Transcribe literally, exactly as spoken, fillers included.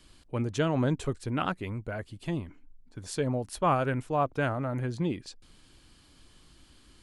When the gentleman took to knocking, back he came, to the same old spot, and flopped down on his knees.